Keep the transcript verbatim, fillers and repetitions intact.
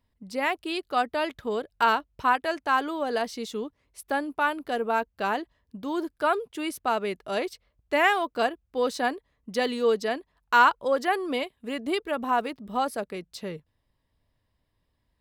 जेँ कि कटल ठोर आ फाटल तालु वला शिशु स्तनपान करबाक काल दूध कम चूसि पबैत अछि तेँ ओकर पोषण, जलयोजन आ ओजन मे वृद्धि प्रभावित भऽ सकैत छै।